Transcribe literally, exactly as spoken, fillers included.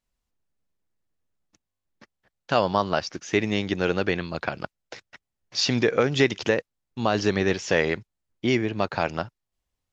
Tamam, anlaştık. Senin enginarına benim makarna. Şimdi öncelikle malzemeleri sayayım. İyi bir makarna.